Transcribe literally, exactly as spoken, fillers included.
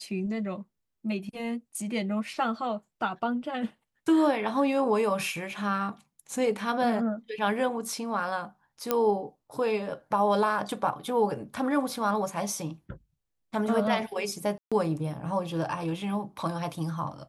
群那种，每天几点钟上号打帮战。对，然后因为我有时差，所以他们嗯嗯，基本上任务清完了就会把我拉，就把就我他们任务清完了我才醒，他们就会带着嗯嗯，我一起再做一遍，然后我就觉得哎，有这种朋友还挺好的。